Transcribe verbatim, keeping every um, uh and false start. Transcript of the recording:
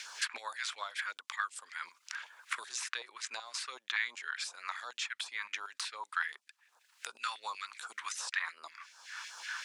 More, his wife had to part from him, for his state was now so dangerous and the hardships he endured so great that no woman could withstand them.